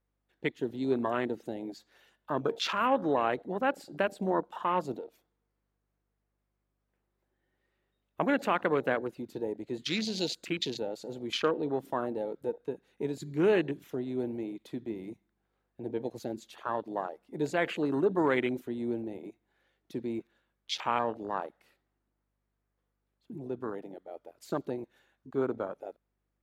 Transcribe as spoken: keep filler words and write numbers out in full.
picture view in mind of things. Um, but childlike, well, that's that's more positive. I'm going to talk about that with you today because Jesus teaches us, as we shortly will find out, that the, it is good for you and me to be, in the biblical sense, childlike. It is actually liberating for you and me to be childlike. Something liberating about that, something good about that.